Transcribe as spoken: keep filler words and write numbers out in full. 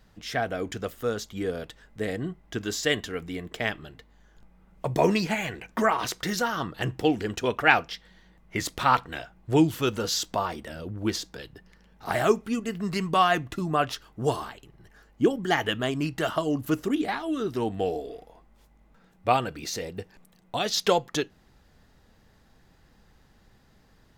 shadow to the first yurt, then to the centre of the encampment. A bony hand grasped his arm and pulled him to a crouch. His partner, Wolfer the Spider, whispered, "I hope you didn't imbibe too much wine. Your bladder may need to hold for three hours or more." Barnaby said, "I stopped at